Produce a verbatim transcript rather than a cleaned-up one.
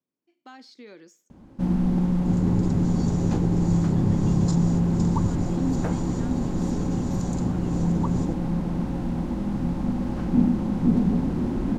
Başlıyoruz.